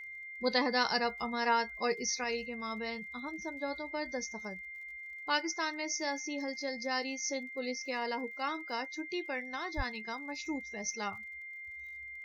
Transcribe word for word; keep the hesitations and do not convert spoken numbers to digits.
मुत्तहदा अरब अमारात और इसराइल के माबैन अहम समझौतों पर दस्तखत। पाकिस्तान में सियासी हलचल जारी, सिंध पुलिस के आला हुकाम का छुट्टी पर ना जाने का मशरूत फैसला।